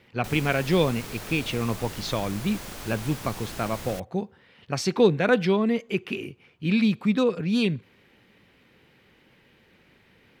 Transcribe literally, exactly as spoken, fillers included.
La prima ragione è che c'erano pochi soldi, la zuppa costava poco. La seconda ragione è che il liquido riempie